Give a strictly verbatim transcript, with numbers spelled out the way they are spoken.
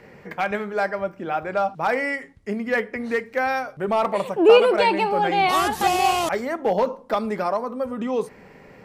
खाने में मिलाकर मत खिला देना भाई, इनकी एक्टिंग देख के बीमार पड़ सकता है। तो नहीं ये बहुत कम दिखा रहा हूँ मैं तुम्हें वीडियोस।